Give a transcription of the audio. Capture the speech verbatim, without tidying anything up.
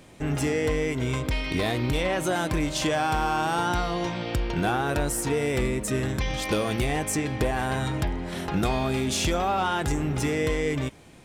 День я не закричал на рассвете, что нет тебя, но еще один день.